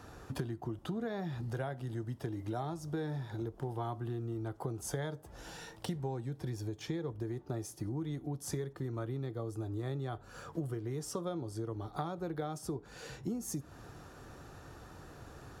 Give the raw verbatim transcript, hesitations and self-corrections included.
Ljubitelji kulture, dragi ljubitelji glasbe, lepo vabljeni na koncert, ki bo jutri zvečer ob devetnajsti uri v cerkvi Marijinega oznanjenja v Velesovem oziroma Adergasu in si